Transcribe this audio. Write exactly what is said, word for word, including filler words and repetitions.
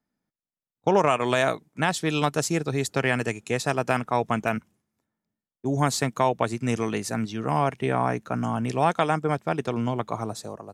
Coloradolla ja Nashvillella on tämä siirtohistoria, ne teki kesällä tämän kaupan, tämän Johansen kaupan, sitten niillä oli Sam Girardia aikanaan, niillä on aika lämpimät välit ollut nolla kahdella seuralla